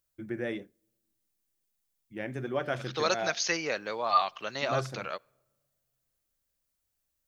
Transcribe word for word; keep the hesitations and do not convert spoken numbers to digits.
في البدايه. يعني انت دلوقتي عشان اختبارات تبقى نفسيه اللي هو عقلانيه مثلا اكتر أو